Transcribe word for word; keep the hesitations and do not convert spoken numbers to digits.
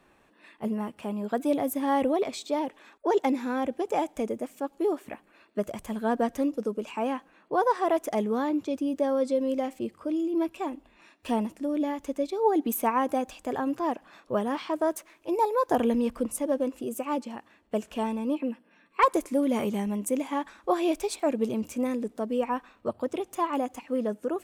الماء كان يغذي الأزهار والأشجار، والأنهار بدأت تتدفق بوفرة. بدأت الغابة تنبض بالحياة، وظهرت ألوان جديدة وجميلة في كل مكان. كانت لولا تتجول بسعادة تحت الأمطار، ولاحظت أن المطر لم يكن سببا في إزعاجها، بل كان نعمة. عادت لولا إلى منزلها وهي تشعر بالامتنان للطبيعة وقدرتها على تحويل الظروف